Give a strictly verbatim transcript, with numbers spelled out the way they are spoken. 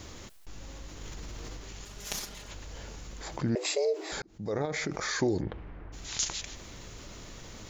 включи барашек шон.